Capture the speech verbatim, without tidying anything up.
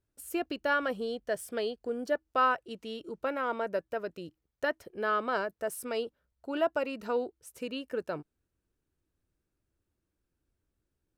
तस्य पितामही तस्मै कुञ्जप्पा इति उपनाम दत्तवती, तत् नाम तस्मै कुलपरिधौ स्थिरीकृतम्।